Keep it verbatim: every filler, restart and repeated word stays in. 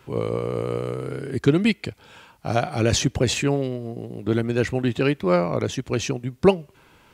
euh, économiques, à, à la suppression de l'aménagement du territoire, à la suppression du plan.